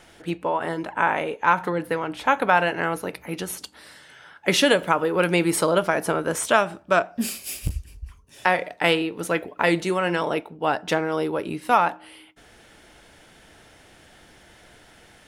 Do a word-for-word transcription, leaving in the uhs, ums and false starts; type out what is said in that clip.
people. And I, afterwards, they wanted to talk about it. And I was like, I just, I should have probably would have maybe solidified some of this stuff. But I, I was like, I do want to know, like, what generally what you thought.